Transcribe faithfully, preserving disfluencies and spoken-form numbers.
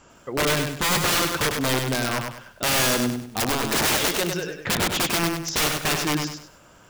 We're in full-blown cult mode now. Um, I want to cook chickens, cook chicken sacrifices.